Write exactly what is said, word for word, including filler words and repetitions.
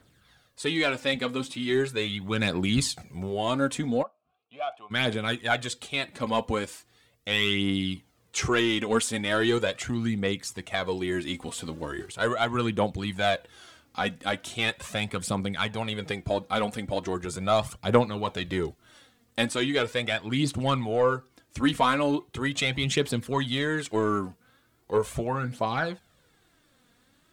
So you got to think of those two years, they win at least one or two more. You have to imagine. I, I just can't come up with a trade or scenario that truly makes the Cavaliers equals to the Warriors. I, I really don't believe that. I, I can't think of something. I don't even think Paul. I don't think Paul George is enough. I don't know what they do, and so you got to think at least one more, three final, three championships in four years, or or four and five.